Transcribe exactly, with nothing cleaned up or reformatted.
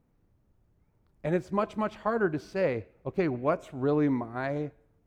And it's much, much harder to say, okay, what's really my